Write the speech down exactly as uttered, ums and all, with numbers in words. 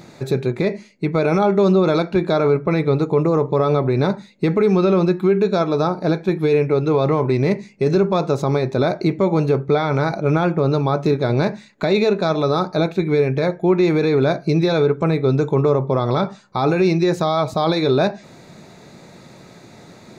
வச்சிட்ருக்கு. இப்போ ரெனால்டோ வந்து ஒரு எலக்ட்ரிக் காரை விற்பனைக்கு வந்து கொண்டு வர போகிறாங்க அப்படின்னா எப்படி முதல்ல வந்து குவிட் காரில் தான் எலக்ட்ரிக் வேரியண்ட் வந்து வரும் அப்படின்னு எதிர்பார்த்த சமயத்தில் இப்போ கொஞ்சம் பிளானை ரெனால்டோ வந்து மாற்றிருக்காங்க. கைகர் காரில் தான் எலக்ட்ரிக் வேரியண்ட்டை கூடிய விரைவில் இந்தியாவில் விற்பனைக்கு வந்து கொண்டு வர போகிறாங்களாம். ஆல்ரெடி இந்திய சா சாலைகளில்